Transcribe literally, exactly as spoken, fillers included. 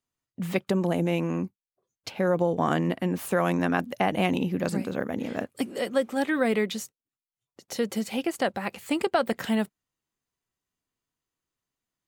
victim blaming terrible one and throwing them at, at Annie, who doesn't right. deserve any of it. Like, like letter writer, just to, to take a step back, think about the kind of